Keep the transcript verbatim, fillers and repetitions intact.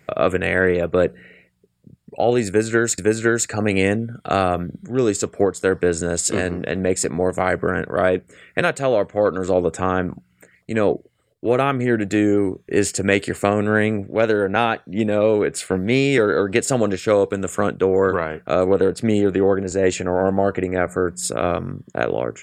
of an area, but all these visitors visitors coming in um, really supports their business mm-hmm. and, and makes it more vibrant, right? And I tell our partners all the time, you know, what I'm here to do is to make your phone ring, whether or not, you know, it's from me or, or get someone to show up in the front door, right. uh, whether it's me or the organization or our marketing efforts um, at large.